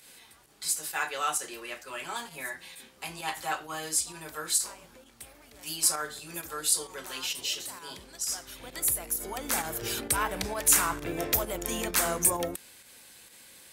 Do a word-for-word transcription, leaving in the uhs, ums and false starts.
just the fabulosity we have going on here, and yet that was universal. These are universal relationship themes. Whether sex or love, bottom or top, or all of the above.